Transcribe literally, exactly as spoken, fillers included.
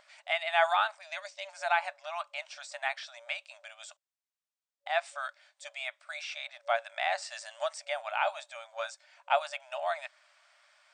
And, and ironically, there were things that I had little interest in actually making, but it was effort to be appreciated by the masses. And once again, what I was doing was I was ignoring the